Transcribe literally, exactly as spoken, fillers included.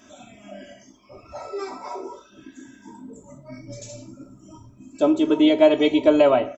ચમચી બધી એકારે ભેગી કરી લેવાય.